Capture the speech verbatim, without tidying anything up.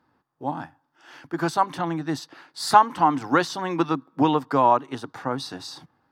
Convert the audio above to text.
Why? Because I'm telling you this, sometimes wrestling with the will of God is a process.